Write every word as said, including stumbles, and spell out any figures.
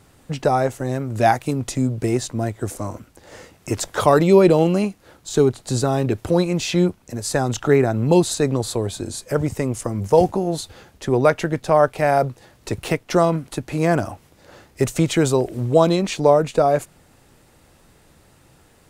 diaphragm vacuum tube based microphone. It's cardioid only, so it's designed to point and shoot, and it sounds great on most signal sources, everything from vocals to electric guitar cab to kick drum to piano. It features a one inch large diaphragm